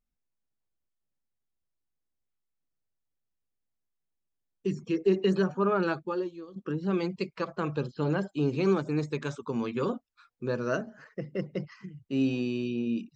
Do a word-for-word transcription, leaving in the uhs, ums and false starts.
Es que e- es la forma en la cual ellos precisamente captan personas ingenuas, en este caso como yo, ¿verdad? Y